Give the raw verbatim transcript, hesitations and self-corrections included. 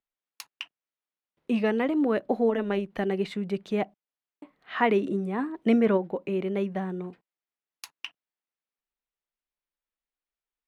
Igana rĩmwe ũhũre maita na gĩcunjĩ kĩa harĩ inya nĩ mĩrongo ĩrĩ na ithano.